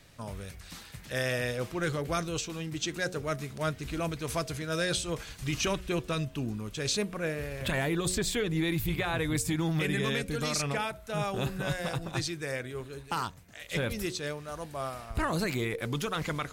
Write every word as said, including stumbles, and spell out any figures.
Eh, oppure guardo, sono in bicicletta, guardi quanti chilometri ho fatto fino adesso, diciotto e ottantuno, cioè sempre, cioè hai l'ossessione di verificare questi numeri e nel momento lì tornano... scatta un, un desiderio ah, e certo. Quindi c'è una roba. Però sai che buongiorno anche a Marco